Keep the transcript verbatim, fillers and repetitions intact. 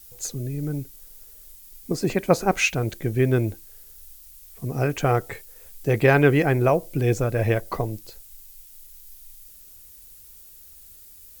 zu nehmen, muss ich etwas Abstand gewinnen vom Alltag, der gerne wie ein Laubbläser daherkommt.